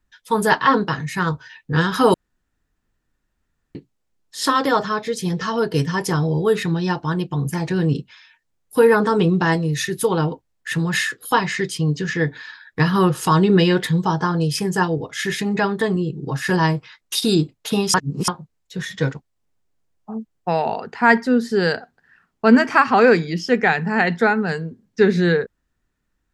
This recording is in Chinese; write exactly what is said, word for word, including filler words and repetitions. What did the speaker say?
放在案板上，然后杀掉他之前，他会给他讲我为什么要把你绑在这里，会让他明白你是做了什么事坏事情，就是然后法律没有惩罚到你，现在我是伸张正义，我是来替天下着想，就是这种。哦，他就是，哦，那他好有仪式感，他还专门就是